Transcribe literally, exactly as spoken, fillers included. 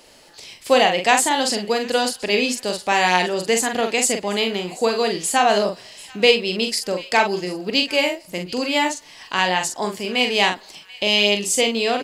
Fuera de casa, los encuentros previstos para los de San Roque se ponen en juego el sábado. Baby mixto Cabu de Ubrique, Centurias, a las once y media. El senior